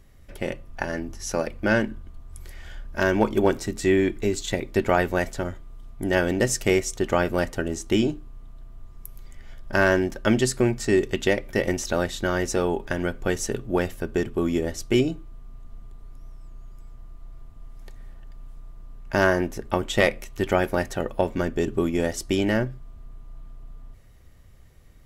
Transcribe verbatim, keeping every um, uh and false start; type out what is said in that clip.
it and select mount, and what you want to do is check the drive letter. Now in this case the drive letter is D, and I'm just going to eject the installation I S O and replace it with a bootable U S B, and I'll check the drive letter of my bootable U S B now.